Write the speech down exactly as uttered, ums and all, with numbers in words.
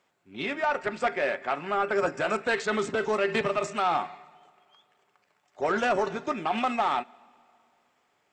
ನೀವ್ಯಾರು ಕ್ಷಮಿಸಕ್ಕೆ? ಕರ್ನಾಟಕದ ಜನತೆ ಕ್ಷಮಿಸಬೇಕು. ರೆಡ್ಡಿ ಬ್ರದರ್ಸ್ನ ಕೊಳ್ಳೆ ಹೊಡೆದಿತ್ತು ನಮ್ಮನ್ನ.